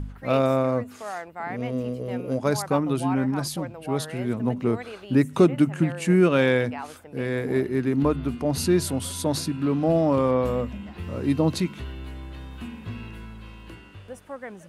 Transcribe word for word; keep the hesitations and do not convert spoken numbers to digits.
euh, on, on reste quand même dans une même nation. Tu vois ce que je veux dire? Donc le, les codes de culture et, et, et, et les modes de pensée sont sensiblement euh, euh, identiques.